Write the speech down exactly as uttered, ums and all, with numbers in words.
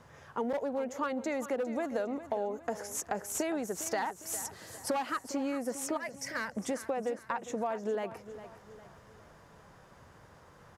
And what we want to try and do is get a rhythm or a, a series of steps. So I had to use a slight tap just where the actual rider leg